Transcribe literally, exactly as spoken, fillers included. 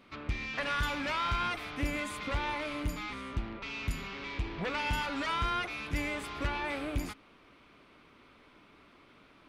And I love this place. Well, I love this place.